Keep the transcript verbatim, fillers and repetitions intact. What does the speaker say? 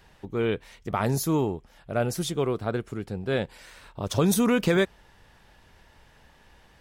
을 만수라는 수식어로 다들 부를 텐데 어, 전술을 계획